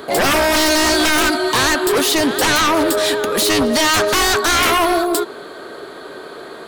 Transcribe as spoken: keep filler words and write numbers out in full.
One way alone, I push it down, push it down.